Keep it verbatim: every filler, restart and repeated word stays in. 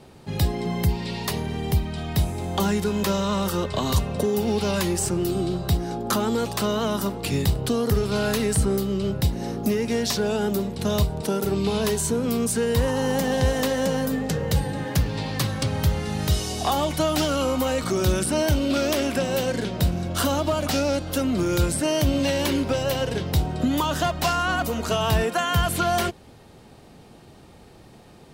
Айдымдағы аққудайсың, қанат қағып кеп тұрғайсың, неге жаным таптырмайсың сен? Алтыным ай көзің мөлдір, хабар күттім өзіңнен бір, махаббатым қайдасың?